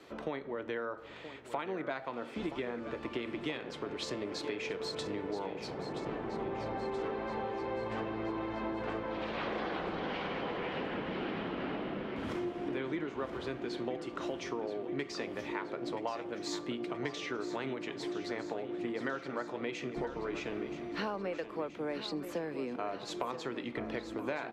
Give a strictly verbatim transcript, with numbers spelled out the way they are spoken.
point where they're finally back on their feet again that the game begins, where they're sending spaceships to new worlds. Their leaders represent this multicultural mixing that happens, so a lot of them speak a mixture of languages. For example, the American Reclamation Corporation. How may the corporation serve you? Uh, the sponsor that you can pick for that